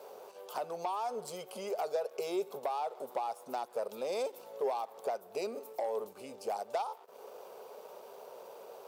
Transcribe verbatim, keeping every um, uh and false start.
हनुमान जी की अगर एक बार उपासना कर लें तो आपका दिन और भी ज्यादा